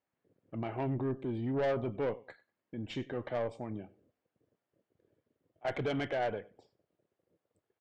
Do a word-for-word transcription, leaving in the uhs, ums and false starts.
And my home group is You Are the Book in Chico, California. Academic Addict.